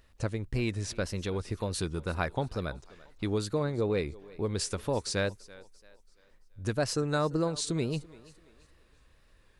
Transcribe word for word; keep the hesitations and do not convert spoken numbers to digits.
Having paid his passenger what he considered a high compliment, he was going away, when Mister Fogg said, "The vessel now belongs to me."